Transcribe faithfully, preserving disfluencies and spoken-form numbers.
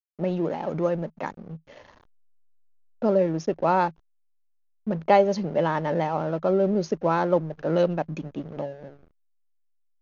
ไม่อยู่แล้วด้วยเหมือนกัน ก็เลยรู้สึกว่า มันใกล้จะถึงเวลานั้นแล้ว แล้วก็เริ่มรู้สึกว่า ลมมันก็เริ่มแบบดิ่ง ๆ ลง